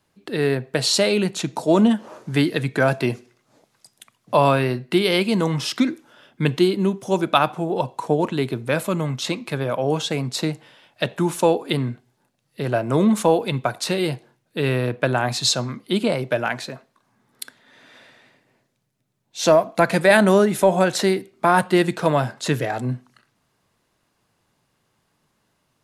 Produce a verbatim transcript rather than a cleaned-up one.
øh, basale til grunde ved, at vi gør det. Og øh, det er ikke nogen skyld, men det, nu prøver vi bare på at kortlægge, hvad for nogle ting kan være årsagen til, at du får en, eller nogen får en bakteriebalance, øh, som ikke er i balance. Så der kan være noget i forhold til bare det, at vi kommer til verden.